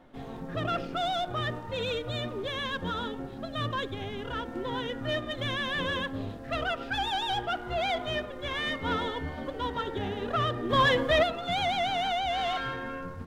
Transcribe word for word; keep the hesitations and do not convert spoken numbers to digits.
Хорошо под синим небом на моей родной земле. Хорошо под синим небом на моей родной земле.